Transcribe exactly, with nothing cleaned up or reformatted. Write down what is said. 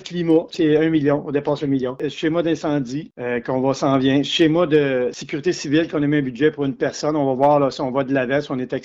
climat, c'est un million, on dépasse un million. Schéma d'incendie, euh, qu'on va s'en vient. Schéma de sécurité civile, qu'on a mis un budget pour une personne, on va voir là, si on va de l'avant, si on est